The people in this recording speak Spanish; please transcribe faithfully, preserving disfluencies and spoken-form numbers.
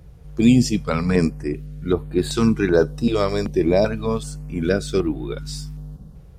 Principalmente los que son relativamente largos y las orugas.